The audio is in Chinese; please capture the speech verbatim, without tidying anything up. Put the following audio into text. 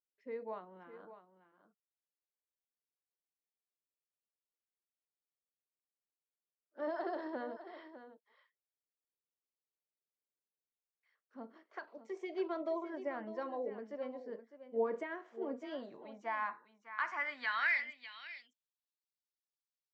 推广啦，推广啦。好，它这些地方都是这样，你知道吗？我们这边就是我家附近有一家，而且还是洋人。